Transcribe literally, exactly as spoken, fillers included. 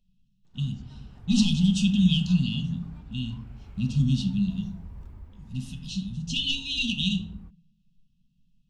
嗯，我小时候去动物园看老虎，嗯，我特别喜欢老虎。我的发誓，我说将来我也要养一个。